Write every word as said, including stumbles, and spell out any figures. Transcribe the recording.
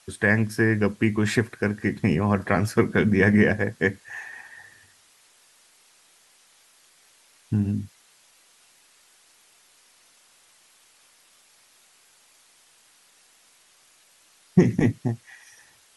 उस टैंक से गप्पी को शिफ्ट करके कहीं और ट्रांसफर कर दिया गया है। हम्म।